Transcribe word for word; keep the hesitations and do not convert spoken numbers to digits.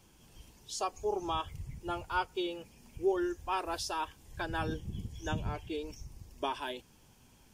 sa forma ng aking wall para sa kanal ng aking bahay.